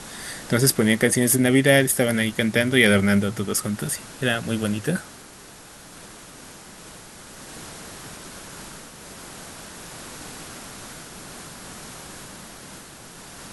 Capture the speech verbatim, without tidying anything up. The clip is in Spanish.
Entonces ponían canciones de Navidad, estaban ahí cantando y adornando todos juntos. Era muy bonito.